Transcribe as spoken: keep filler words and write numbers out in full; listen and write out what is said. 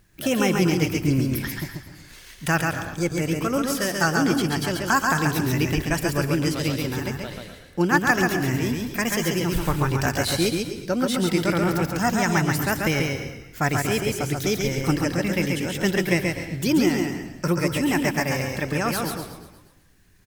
că e mai bine decât nimic. Dar e pericolul să aluneci în acel act al închinării, pentru că astăzi vorbim despre închinare, un act al închinării care să devină o formalitate. Și Domnul și Mântuitorul nostru tare i-a mai mustrat pe farisei, pe saduchei, pe conducătorii religioși, pentru că din rugăciunea pe care trebuiau să